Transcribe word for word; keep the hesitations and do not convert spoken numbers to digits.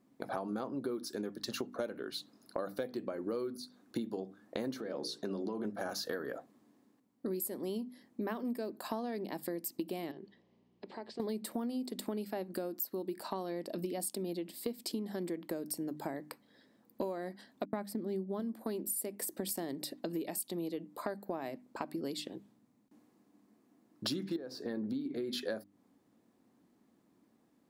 of how mountain goats and their potential predators are affected by roads, people, and trails in the Logan Pass area. Recently, mountain goat collaring efforts began. Approximately twenty to twenty-five goats will be collared of the estimated fifteen hundred goats in the park, or approximately one point six percent of the estimated park-wide population. G P S and V H F